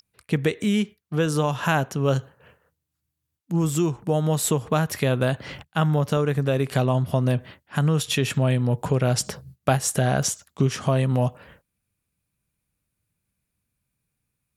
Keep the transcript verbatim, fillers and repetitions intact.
که به این وضاحت و وضوح با ما صحبت کرده، اما طوری که در این کلام خوندیم هنوز چشمای ما کور است، بسته است، گوشهای ما